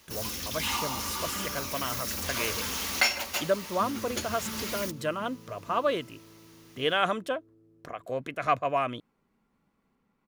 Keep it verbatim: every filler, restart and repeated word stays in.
त्वम् अवश्यं स्वस्य कल्पनाः स्थगेः। इदं त्वां परितः स्थितान् जनान् प्रभावयति, तेनाहं च प्रकोपितः भवामि।